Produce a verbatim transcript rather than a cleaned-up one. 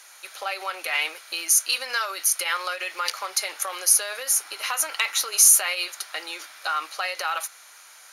You play one game is, even though it's downloaded my content from the servers, it hasn't actually saved a new um, player data